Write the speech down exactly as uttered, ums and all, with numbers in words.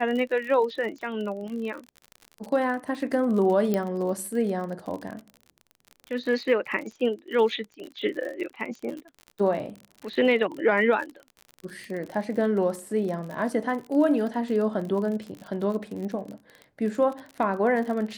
它的那个肉是很像脓一样？不会啊，它是跟螺一样，螺丝一样的口感。就是是有弹性的，肉是紧致的，有弹性的。对，不是那种软软的。不是，它是跟螺丝一样的，而且它蜗牛它是有很多根品很多个品种的。比如说法国人他们吃